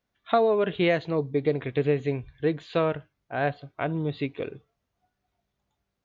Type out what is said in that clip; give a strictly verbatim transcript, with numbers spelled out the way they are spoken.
However, he has now begun criticizing Riggsor as unmusical.